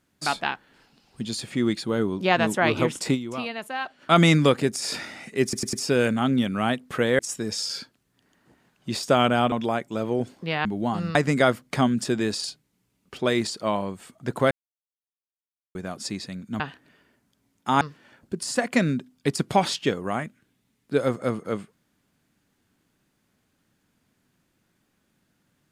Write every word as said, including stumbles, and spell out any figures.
about that. We're just a few weeks away. We'll, yeah, that's we'll, right. We'll help tee you up. Teeing us up. I mean, look, it's it's it's, it's an onion, right? Prayer. It's this. You start out on like level yeah. number one. Mm. I think I've come to this place of the question without ceasing. No, ah. I, mm. But second, it's a posture, right? Of of. of